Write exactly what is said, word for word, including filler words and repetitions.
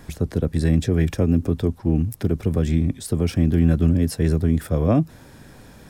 warsztat terapii zajęciowej w Czarnym Potoku, które prowadzi Stowarzyszenie Dolina Dunajca i Zatoki Chwała.